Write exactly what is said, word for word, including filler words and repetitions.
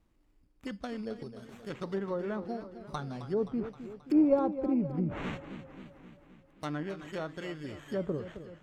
Και πάει λέγοντας. Και στον πύργο ελέγχου Παναγιώτης Ιατρίδης. Παναγιώτης Ιατρίδης, γιατρός.